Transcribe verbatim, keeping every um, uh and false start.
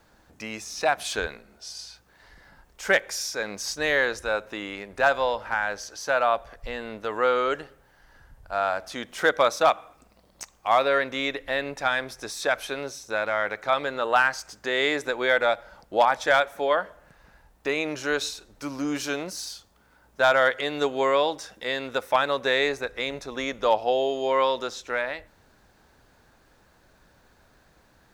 deceptions, tricks and snares that the devil has set up in the road uh, to trip us up. Are there indeed end times deceptions that are to come in the last days that we are to watch out for? Dangerous delusions that are in the world in the final days that aim to lead the whole world astray?